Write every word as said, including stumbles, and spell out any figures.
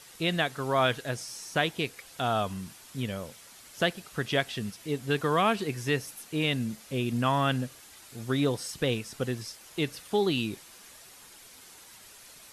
in that garage as psychic, um, you know, psychic projections. It, the garage exists in a non-real space, but it's it's fully